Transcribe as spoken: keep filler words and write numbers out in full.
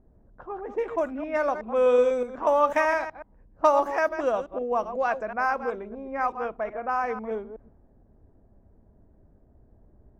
เขาไม่ใช่คนเหี้ยหรอกมึงเขาแค่เขาแค่เบื่อกูอ่ะกูอาจจะหน้าเบื่อหรืองี่เง่าเกินไปก็ได้มึง